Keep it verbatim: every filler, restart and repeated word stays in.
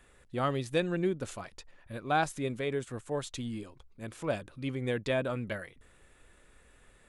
The armies then renewed the fight, and at last the invaders were forced to yield, and fled, leaving their dead unburied.